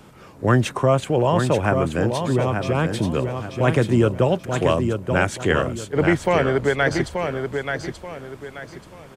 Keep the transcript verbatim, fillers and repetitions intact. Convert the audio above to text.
Orange Cross will also Orange have Cross events throughout have Jacksonville, events throughout like at the Adult like Club Mascaras. It'll be fun. It'll be a nice, fun. It'll be a nice, fun. It'll be a nice, fun.